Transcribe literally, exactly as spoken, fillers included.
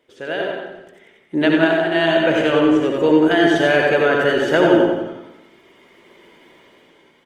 السلام إنما أنا بشر مثلكم أنسى كما تنسون.